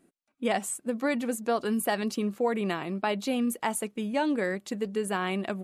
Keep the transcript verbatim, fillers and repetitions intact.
Yes, the bridge was built in seventeen forty-nine by James Essex the Younger to the design of